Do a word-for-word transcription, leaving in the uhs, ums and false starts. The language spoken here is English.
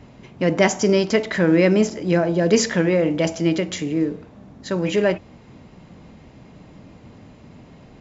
Your designated career means your, your this career is designated to you. So would you like